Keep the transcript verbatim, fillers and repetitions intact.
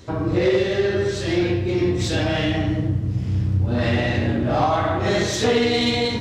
Little sinking sand, when darkness sinks.